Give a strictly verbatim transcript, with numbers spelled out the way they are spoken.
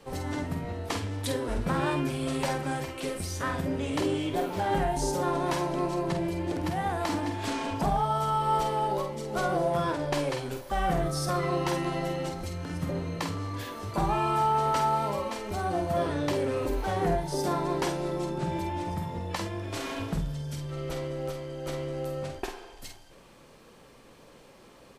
to remind me of the gifts I need a verse on. Oh, oh, I need a verse on. Oh, oh, a little verse on.